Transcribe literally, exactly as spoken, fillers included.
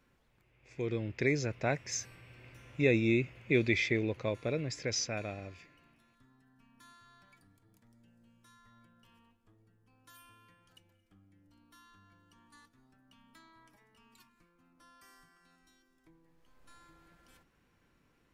Foram três ataques e aí eu deixei o local para não estressar a ave.